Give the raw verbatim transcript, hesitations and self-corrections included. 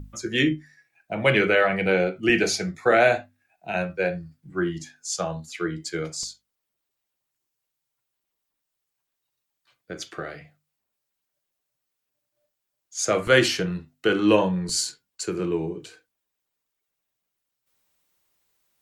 of you. And when you're there, I'm going to lead us in prayer and then read Psalm three to us. Let's pray. Salvation belongs to the Lord.